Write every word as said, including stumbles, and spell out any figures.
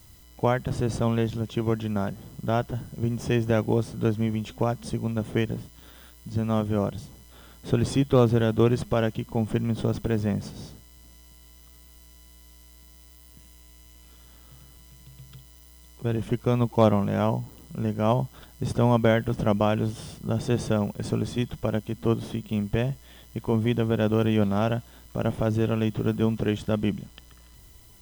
Quarta Sessão Legislativa Ordinária. Data: vinte e seis de agosto de dois mil e vinte e quatro, segunda-feira, dezenove horas. Solicito aos vereadores para que confirmem suas presenças. Verificando o quórum legal, legal, estão abertos os trabalhos da sessão e solicito para que todos fiquem em pé e convido a vereadora Ionara para fazer a leitura de um trecho da Bíblia.